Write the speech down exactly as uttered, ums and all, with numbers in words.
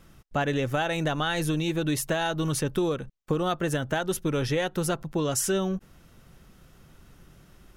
Para elevar ainda mais o nível do Estado no setor, foram apresentados projetos à população